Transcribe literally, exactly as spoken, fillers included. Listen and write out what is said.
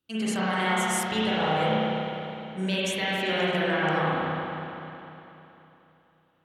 to someone else speak about it makes them feel like they're not alone.